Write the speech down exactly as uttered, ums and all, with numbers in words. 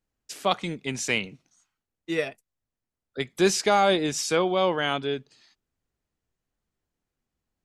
It's fucking insane. Yeah. Like, this guy is so well-rounded.